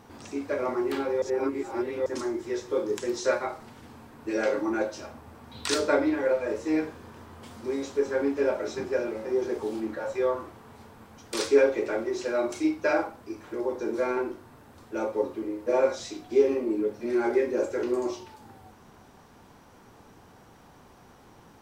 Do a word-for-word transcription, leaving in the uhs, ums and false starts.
Cita la mañana de hoy a este manifiesto de defensa de la remolacha. Quiero también agradecer muy especialmente la presencia de los medios de comunicación social que también se dan cita y que luego tendrán la oportunidad, si quieren y lo tienen a bien, de hacernos